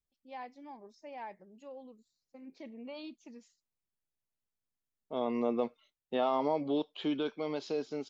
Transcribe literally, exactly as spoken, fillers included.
İhtiyacın olursa yardımcı oluruz. Senin kedini de eğitiriz. Anladım. Ya ama bu tüy dökme meselesini